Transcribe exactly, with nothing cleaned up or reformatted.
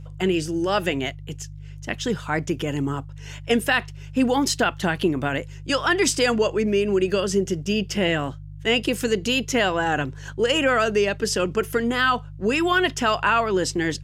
and he's loving it. It's it's actually hard to get him up. In fact, he won't stop talking about it. You'll understand what we mean when he goes into detail. Thank you for the detail, Adam. Later on the episode, but for now, we want to tell our listeners